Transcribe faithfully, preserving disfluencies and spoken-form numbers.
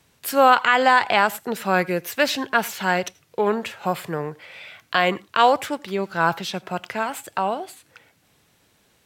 Zur allerersten Folge Zwischen Asphalt und Hoffnung. Ein autobiografischer Podcast aus